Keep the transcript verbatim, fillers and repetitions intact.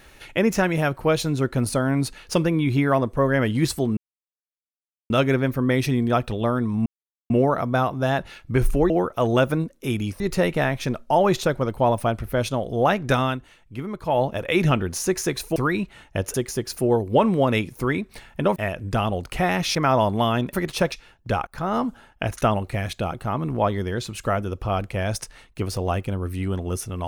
Anytime you have questions or concerns, something you hear on the program, a useful nugget of information, you'd like to learn more about that before eleven eighty. You take action, always check with a qualified professional like Don. Give him a call at eight hundred, six six four, three at six six four, one one eight three. And don't forget at Donald Cash, him out online. Don't forget to check dot com. That's donald cash dot com. And while you're there, subscribe to the podcast, give us a like and a review and a listen and all.